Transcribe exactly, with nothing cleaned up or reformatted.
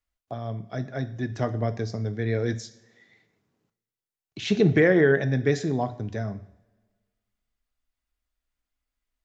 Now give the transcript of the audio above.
Um, I, I did talk about this on the video. It's she can barrier and then basically lock them down.